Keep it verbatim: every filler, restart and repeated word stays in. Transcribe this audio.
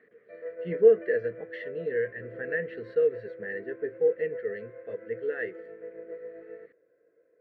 He worked as an auctioneer and financial services manager before entering public life.